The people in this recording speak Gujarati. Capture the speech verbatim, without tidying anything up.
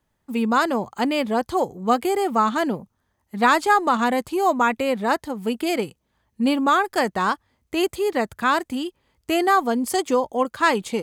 વિમાનો અને રથો વગેરે વાહનો, રાજા મહારથીઓ માટે રથ વિગેરે નિર્માણ કરતા તેથી રથકારથી તેના વંશજો ઓળખાય છે.